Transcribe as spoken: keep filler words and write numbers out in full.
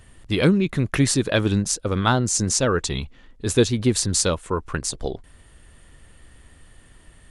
The only conclusive evidence of a man's sincerity is that he gives himself for a principle.